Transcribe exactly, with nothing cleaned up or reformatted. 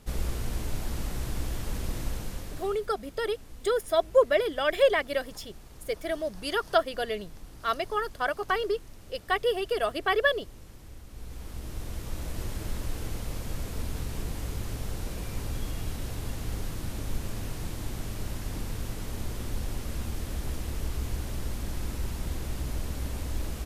ଭଉଣୀଙ୍କ ଭିତରେ ଯୋଉ ସବୁବେଳେ ଲଢ଼େଇ ଲାଗି ରହିଛି, ସେଥିରେ ମୁଁ ବିରକ୍ତ ହେଇଗଲିଣି। ଆମେ କ'ଣ ଥରକ ପାଇଁ ବି ଏକାଠି ହେଇକି ରହିପାରିବାନି?